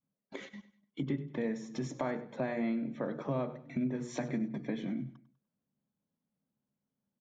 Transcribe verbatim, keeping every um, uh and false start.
He did this despite playing for a club in the second division.